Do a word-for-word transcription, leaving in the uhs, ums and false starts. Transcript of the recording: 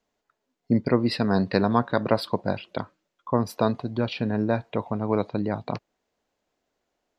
Improvvisamente la macabra scoperta: Constant giace nel letto con la gola tagliata.